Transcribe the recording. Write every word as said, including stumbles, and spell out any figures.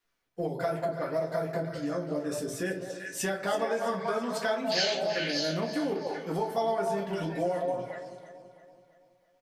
Pô, o cara, agora o cara é campeão do A D C C, você acaba levantando os caras em volta também, né? Não que o... Eu vou falar um exemplo do Gordon.